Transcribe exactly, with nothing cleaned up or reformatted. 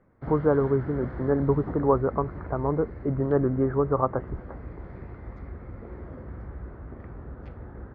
Composé à l'origine d'une aile bruxelloise anti-flamande et d'une aile liégeoise rattachiste.